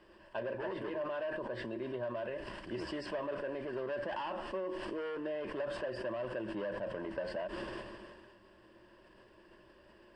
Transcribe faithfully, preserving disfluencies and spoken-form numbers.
अगर कश्मीर हमारा है तो कश्मीरी भी हमारे, इस चीज को अमल करने की जरूरत है। आपने एक लफ्ज का इस्तेमाल कल किया था पंडिता साहब,